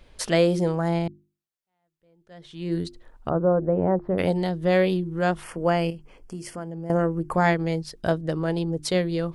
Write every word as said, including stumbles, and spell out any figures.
slaves and land have been thus used. Although they answer in a very rough way these fundamental requirements of the money material,